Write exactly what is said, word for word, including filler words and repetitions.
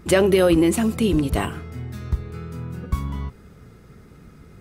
긴장되어 있는 상태입니다.